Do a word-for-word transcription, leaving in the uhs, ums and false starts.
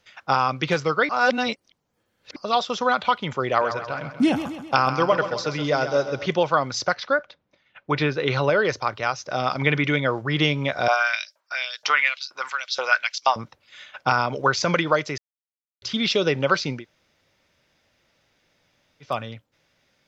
um, because they're great. Uh, night. Also, so we're not talking for eight hours at a time. Yeah, um, they're wonderful. So the, uh, the the people from SpecScript, which is a hilarious podcast, uh, I'm going to be doing a reading, uh, uh, joining them for an episode of that next month, um, where somebody writes a T V show they've never seen before. Funny.